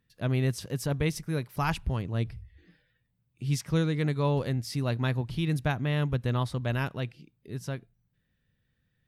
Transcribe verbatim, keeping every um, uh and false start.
I mean, it's it's a basically like Flashpoint. Like, he's clearly gonna go and see like Michael Keaton's Batman, but then also Ben Affleck. Like, it's like